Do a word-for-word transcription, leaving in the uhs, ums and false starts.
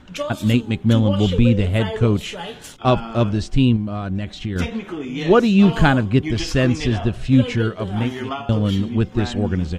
Nate McMillan will be the head coach of, of this team uh, next year. Yes. What do you kind of get the sense is the future of Nate McMillan with this organization?